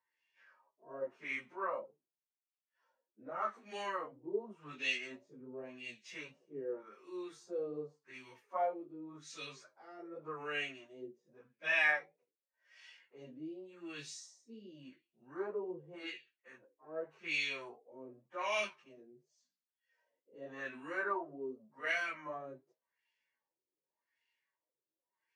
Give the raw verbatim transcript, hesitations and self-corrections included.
R K Bro. Nakamura and Boogs would then enter the ring and take care of the Usos. They would fight with the Usos out of the ring and into the back. And then you would see Riddle hit an R K O on Dawkins. And then Riddle would grab Montez.